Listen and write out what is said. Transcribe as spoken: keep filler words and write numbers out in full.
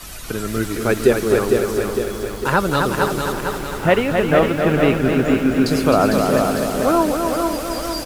But in the movie, I definitely, I definitely, I have another. How do you know if it's going to be a good movie? This is what I don't know. Well,